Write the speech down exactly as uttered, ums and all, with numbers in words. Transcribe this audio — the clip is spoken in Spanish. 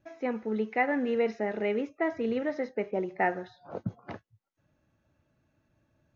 Se han publicado en diversas revistas y libros especializados.